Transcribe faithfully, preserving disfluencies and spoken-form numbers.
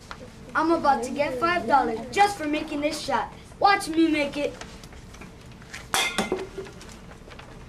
I'm about to get five dollars just for making this shot. Watch me make it.